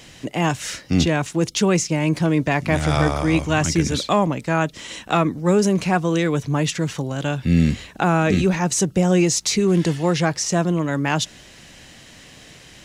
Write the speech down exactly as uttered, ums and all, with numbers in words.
F, mm. Jeff, with Joyce Yang coming back after oh, her Grieg last season. Oh, my God. Um, Rosencavalier with Maestro Folletta. Mm. Uh, mm. You have Sibelius two and Dvorak seven on our master.